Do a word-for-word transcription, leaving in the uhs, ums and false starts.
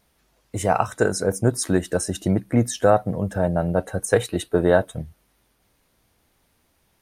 Ich erachte es als nützlich, dass sich die Mitgliedstaaten untereinander tatsächlich bewerten.